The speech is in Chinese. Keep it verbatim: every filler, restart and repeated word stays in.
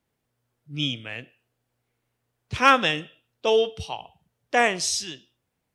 你们，他们都跑，但是